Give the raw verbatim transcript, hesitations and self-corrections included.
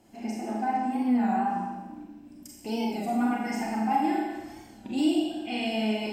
que este local tiene la, que, que forma parte de esta campaña y eh,